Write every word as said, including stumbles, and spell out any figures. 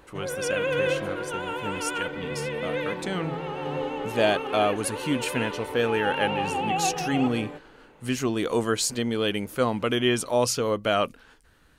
was this adaptation, obviously, of a famous Japanese uh, cartoon that uh, was a huge financial failure and is an extremely visually overstimulating film, but it is also about